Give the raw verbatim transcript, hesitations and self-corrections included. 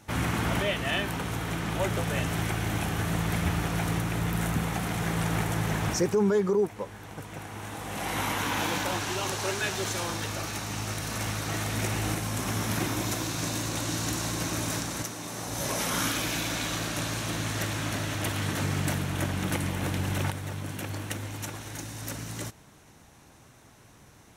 Va bene, eh? Molto bene. Siete un bel gruppo. Tra un chilometro e mezzo siamo a metà.